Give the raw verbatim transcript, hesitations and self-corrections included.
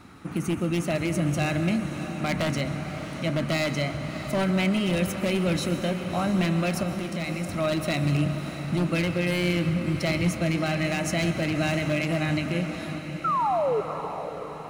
किसी को भी सारे संसार में बांटा जाए या बताया जाए। फॉर मैनी ईयर्स, कई वर्षों तक, all members of the Chinese royal family, जो बड़े बड़े चाइनीज़ परिवार है, राजशाही परिवार है, बड़े घराने के,